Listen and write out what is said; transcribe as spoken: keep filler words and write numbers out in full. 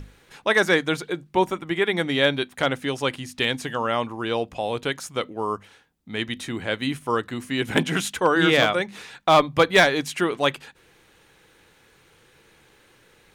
Like I say, there's both at the beginning and the end, it kind of feels like he's dancing around real politics that were maybe too heavy for a goofy adventure story or yeah. something. Um, but yeah, it's true. Like,